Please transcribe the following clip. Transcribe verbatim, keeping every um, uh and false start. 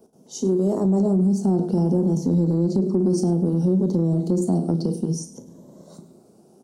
شیوه عمل آنها سلب کردن است یا هدایت پول به سرمایه‌های متمرکز در عاطفی است.